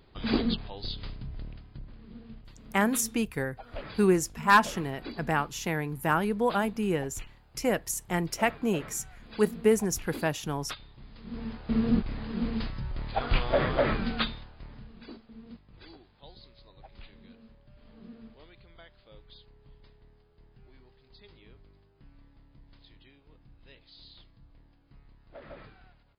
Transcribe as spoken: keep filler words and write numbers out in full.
And speaker who is passionate about sharing valuable ideas, tips, and techniques with business professionals.